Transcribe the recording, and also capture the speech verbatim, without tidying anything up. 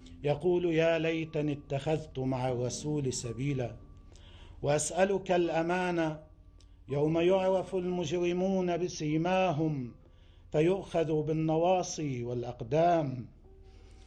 يقول: يا ليتني اتخذت مع الرسول سبيلا. وأسألك الأمانة يوم يعرف المجرمون بسيماهم فيؤخذ بالنواصي والأقدام.